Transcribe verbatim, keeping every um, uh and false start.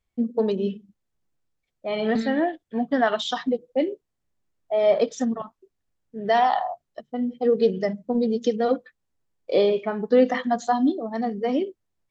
فيلم كوميدي. يعني مم. مثلا ممكن ارشح لك فيلم آه، اكس مراتي. ده فيلم حلو جدا، كوميدي كده. آه، كان بطولة احمد فهمي وهنا الزاهد.